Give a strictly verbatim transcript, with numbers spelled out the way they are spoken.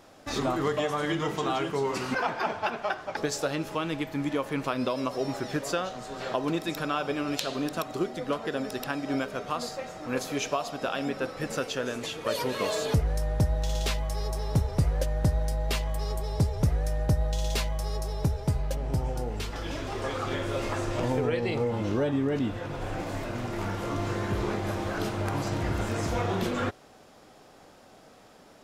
Übergeben wir wieder von Alkohol. Bis dahin, Freunde, gebt dem Video auf jeden Fall einen Daumen nach oben für Pizza. Abonniert den Kanal, wenn ihr noch nicht abonniert habt. Drückt die Glocke, damit ihr kein Video mehr verpasst. Und jetzt viel Spaß mit der ein Meter Pizza Challenge bei Totos. Oh, ready? Oh, ready, ready.